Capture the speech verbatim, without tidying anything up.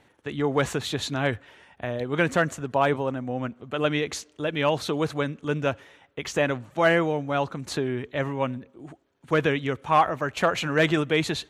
that you're with us just now. Uh, we're going to turn to the Bible in a moment, but let me ex- let me also, with Win- Linda, extend a very warm welcome to everyone, whether you're part of our church on a regular basis